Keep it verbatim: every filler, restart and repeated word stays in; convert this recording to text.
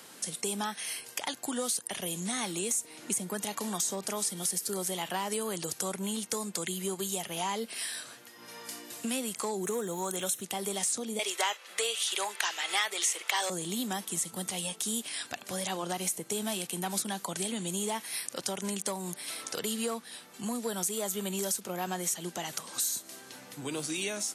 El tema cálculos renales, y se encuentra con nosotros en los estudios de la radio el doctor Nilton Toribio Villarreal, médico urólogo del Hospital de la Solidaridad de Girón Camaná del Cercado de Lima, quien se encuentra ahí aquí para poder abordar este tema y a quien damos una cordial bienvenida. Doctor Nilton Toribio, muy buenos días, bienvenido a su programa de Salud para Todos. Buenos días,